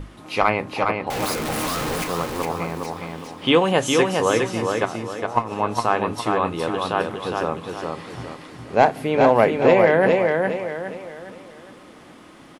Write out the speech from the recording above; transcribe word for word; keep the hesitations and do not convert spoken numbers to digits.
giant, giant which are like little hands. Little hands. He only has he six, only has legs. six legs. He's got one on one side and two on the other side, because um, that female right there.